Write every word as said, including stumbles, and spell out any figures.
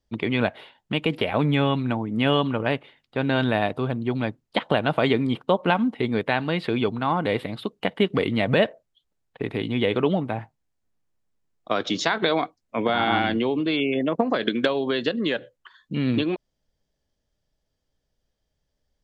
kiểu như là mấy cái chảo nhôm, nồi nhôm rồi đấy. Cho nên là tôi hình dung là chắc là nó phải dẫn nhiệt tốt lắm thì người ta mới sử dụng nó để sản xuất các thiết bị nhà bếp. Thì thì như vậy có đúng không ta? Ở chính xác đấy không ạ? Và À. nhôm thì nó không phải đứng đầu về dẫn nhiệt, Ừ. nhưng